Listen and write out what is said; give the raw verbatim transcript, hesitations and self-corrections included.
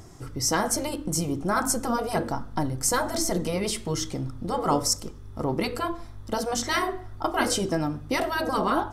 Писателей девятнадцатого века. Александр Сергеевич Пушкин. Дубровский. Рубрика «Размышляем о прочитанном». Первая глава